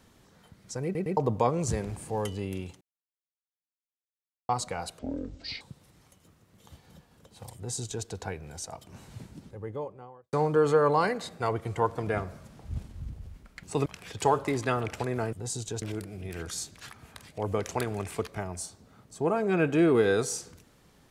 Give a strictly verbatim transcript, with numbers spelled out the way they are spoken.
So I need, need all the bungs in for the exhaust gas port. So this is just to tighten this up. There we go. Now our cylinders are aligned. Now we can torque them down. So the, to torque these down to twenty-nine, this is just Newton meters, or about twenty-one foot-pounds. So what I'm going to do is